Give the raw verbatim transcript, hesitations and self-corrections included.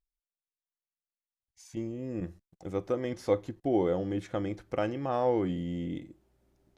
Sim, exatamente. Só que, pô, é um medicamento para animal e